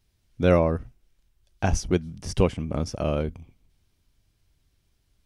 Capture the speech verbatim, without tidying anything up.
There are, as with distortion bands, a